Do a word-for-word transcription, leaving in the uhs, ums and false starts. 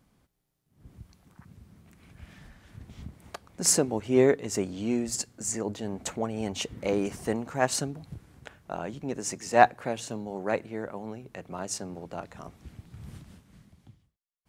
This symbol here is a used Zildjian twenty inch A thin craft cymbal. Uh, you can get this exact craft cymbal right here only at my cymbal dot com.